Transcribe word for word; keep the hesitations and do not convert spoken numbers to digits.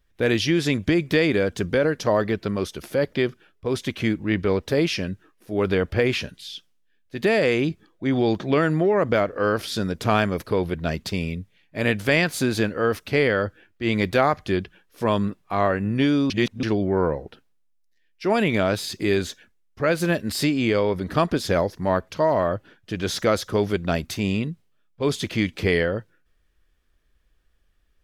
that is using big data to better target the most effective post-acute rehabilitation for their patients. Today, we will learn more about I R Fs in the time of COVID nineteen and advances in I R F care being adopted from our new digital world. Joining us is President and C E O of Encompass Health, Mark Tarr, to discuss COVID nineteen, post-acute care,